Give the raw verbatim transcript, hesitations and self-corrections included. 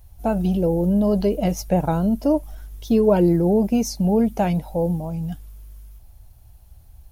Pavilono de Esperanto, kiu allogis multajn homojn.